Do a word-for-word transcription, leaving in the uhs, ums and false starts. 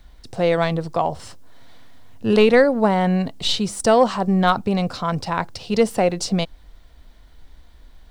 play a round of golf. Later, when she still had not been in contact, he decided to make